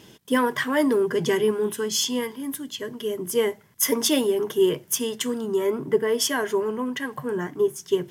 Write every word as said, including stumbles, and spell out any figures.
Diang Taiwan nong ke jari mungzo xian lianzu jiang gen jian, Chen Jianyang ke ci zhu ni nian de gai xia rong long zhan kong la ni zi jie